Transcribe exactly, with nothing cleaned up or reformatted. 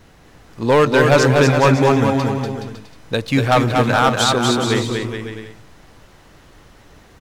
Lord, there hasn't been one moment that you haven't been absolutely